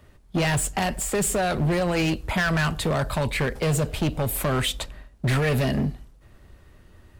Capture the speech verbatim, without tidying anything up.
Yes, at CISA, really paramount to our culture is a people-first driven